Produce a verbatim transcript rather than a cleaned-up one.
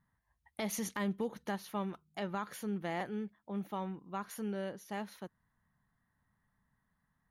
Es ist ein Buch, das vom Erwachsenwerden und vom wachsenden Selbstvertrauen